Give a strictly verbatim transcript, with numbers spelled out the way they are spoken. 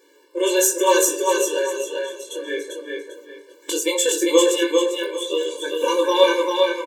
różne sytuacje, sytuacje, człowieka, człowieka. Przez większość tygodnia planowałem